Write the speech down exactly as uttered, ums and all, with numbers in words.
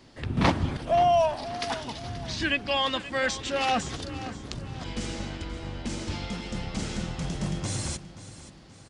Oh! Should have gone the first trust.